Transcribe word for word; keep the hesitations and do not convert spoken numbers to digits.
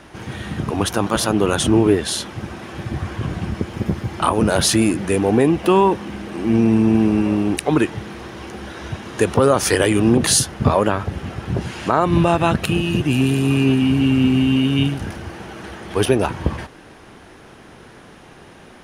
cómo están pasando las nubes. Aún así, de momento, mmm, hombre, te puedo hacer ahí un mix ahora. Mamba Bakiri. Pues venga.